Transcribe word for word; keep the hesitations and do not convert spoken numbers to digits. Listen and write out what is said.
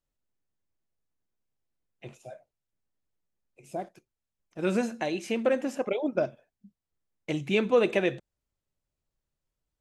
Exacto, exacto. Entonces ahí siempre entra esa pregunta, ¿el tiempo de qué depende?